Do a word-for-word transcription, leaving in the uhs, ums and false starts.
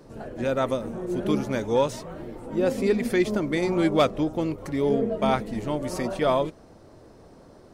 Gerava futuros negócios. E assim ele fez também no Iguatu, quando criou o Parque João Vicente Alves.